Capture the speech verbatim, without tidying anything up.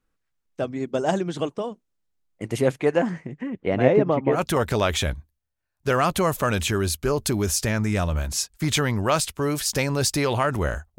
طب يبقى الاهلي مش غلطان. انت شايف كده؟ يعني هي ما Outdoor Collection. Their outdoor furniture is built to withstand the elements, featuring rust-proof stainless steel hardware,